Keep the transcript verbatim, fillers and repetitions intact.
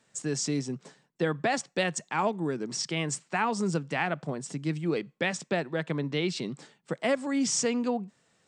this season. Their best bets algorithm scans thousands of data points to give you a best bet recommendation for every single